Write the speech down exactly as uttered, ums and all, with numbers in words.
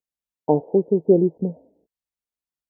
Anfosocialisme